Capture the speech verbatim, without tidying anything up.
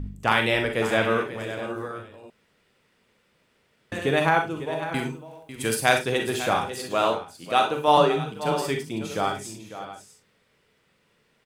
dynamic as ever. Whenever he's gonna have the volume, he just has to hit the shots. Well, he got the volume. He took sixteen shots.